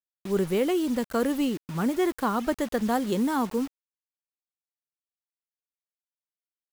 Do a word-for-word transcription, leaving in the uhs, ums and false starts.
ஒருவேளை இந்த கருவி மனிதருக்கு ஆபத்து தந்தால் என்ன ஆகும்?